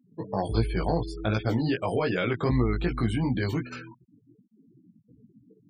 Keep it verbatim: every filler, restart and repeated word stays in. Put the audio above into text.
en référence à la famille royale, comme quelques-unes des rues